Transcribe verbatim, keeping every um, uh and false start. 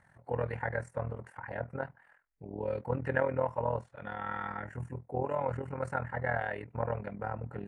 الكورة دي حاجة ستاندرد في حياتنا. وكنت ناوي ان هو خلاص انا اشوف له الكورة واشوف له مثلا حاجة يتمرن جنبها، ممكن